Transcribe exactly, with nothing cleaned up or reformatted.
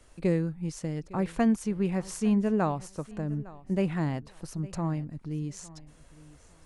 "Go," he said. "I fancy we have seen the last of them," and they had, for some time at least.